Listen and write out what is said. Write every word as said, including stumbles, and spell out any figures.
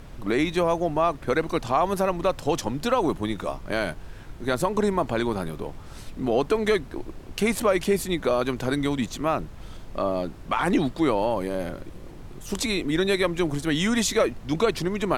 레이저하고 막 별의별 걸 다 하는 사람보다 더 젊더라고요 보니까. 예, 그냥 선크림만 바르고 다녀도 뭐 어떤 게 케이스 바이 케이스니까 좀 다른 경우도 있지만 어, 많이 웃고요. 예, 솔직히 이런 얘기하면 좀 그렇지만 이유리 씨가 눈가에 주름이 좀